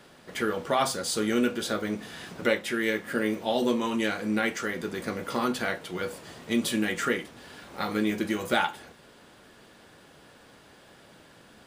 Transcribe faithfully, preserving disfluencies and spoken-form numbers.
bacterial process. So you end up just having the bacteria turning all the ammonia and nitrate that they come in contact with into nitrate. Um, and you have to deal with that.